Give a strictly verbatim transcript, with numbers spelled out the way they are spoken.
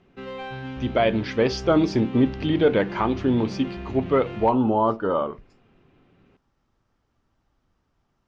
Die beiden Schwestern sind Mitglieder der Country-Musikgruppe One More Girl.